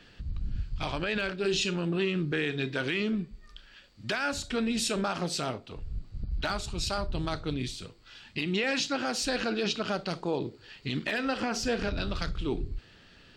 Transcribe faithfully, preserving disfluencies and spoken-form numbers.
חכמינו הקדושים אומרים בנדרים, דס קוניסו מה חסרתו, דס חסרתו מה קוניסו. אם יש לך שכל יש לך את הכל, אם אין לך שכל אין לך כלום.